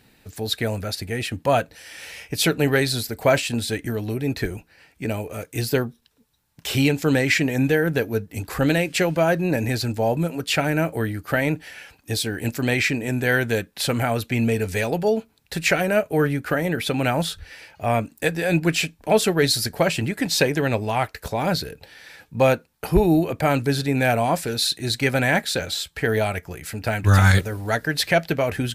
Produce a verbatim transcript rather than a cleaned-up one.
a full-scale investigation. But it certainly raises the questions that you're alluding to. You know, uh, is there key information in there that would incriminate Joe Biden and his involvement with China or Ukraine? Is there information in there that somehow is being made available to China or Ukraine or someone else? Um, and, and which also raises the question, you can say they're in a locked closet, but who, upon visiting that office, is given access periodically from time to right. time? Are there records kept about who's